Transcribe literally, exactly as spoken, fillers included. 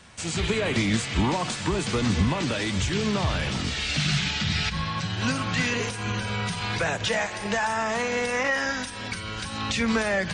Of the eighties rocks Brisbane Monday, June ninth. Little ditty about Jack and Diane to Meg.